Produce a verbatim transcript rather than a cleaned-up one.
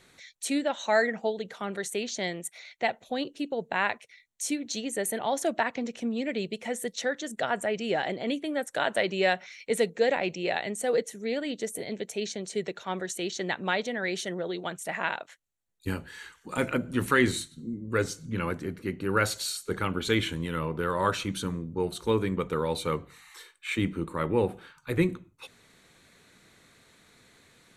to the hard and holy conversations that point people back to Jesus and also back into community, because the church is God's idea, and anything that's God's idea is a good idea. And so it's really just an invitation to the conversation that my generation really wants to have. Yeah. I, I, your phrase, res, you know, it, it, it arrests the conversation. You know, there are sheep in wolves' clothing, but there are also sheep who cry wolf. I think